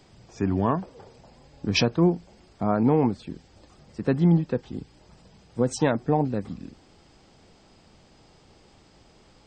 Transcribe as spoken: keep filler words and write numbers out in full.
C'est loin? Le château? Ah non, monsieur. C'est à dix minutes à pied. Voici un plan de la ville.